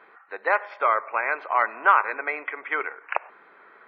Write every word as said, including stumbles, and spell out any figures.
The Death Star plans are not in the main computer.